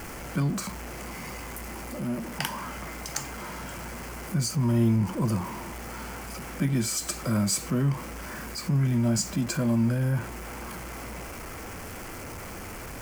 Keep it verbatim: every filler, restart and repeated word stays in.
built. Uh, there's the main, or the, the biggest uh, sprue. Some really nice detail on there.